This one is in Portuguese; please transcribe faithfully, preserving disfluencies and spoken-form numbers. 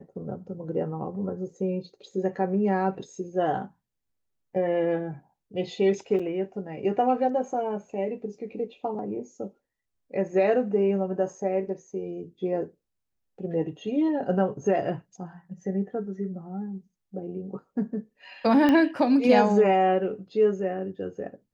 Estamos criando novo, mas assim, a gente precisa caminhar, precisa é, mexer o esqueleto, né? Eu tava vendo essa série, por isso que eu queria te falar isso. É Zero Day, o nome da série deve ser dia, primeiro dia? Não, zero. Ai, não sei nem traduzir mais, da língua. Como que Dia é o. zero, dia zero, dia zero.